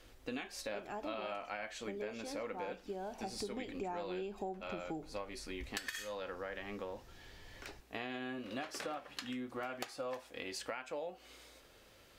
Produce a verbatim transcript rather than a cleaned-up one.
The next step, uh, I actually bend this out a bit. This is so we can drill it, because uh, obviously you can't drill at a right angle. And next up, you grab yourself a scratch awl.